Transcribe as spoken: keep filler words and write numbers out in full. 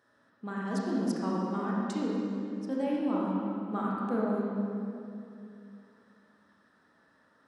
My husband was called Mark, too, so there you are, Mark Burwell.